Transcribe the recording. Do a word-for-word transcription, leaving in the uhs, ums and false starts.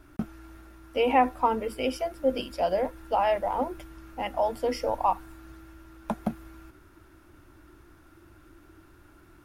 They have conversations with each other, fly around, and also show off.